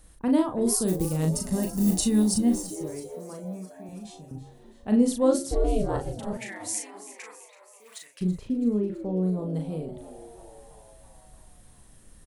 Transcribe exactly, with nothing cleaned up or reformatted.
I now also began to collect the materials necessary for my new creation, and this was to me like a torturous continually falling on the head.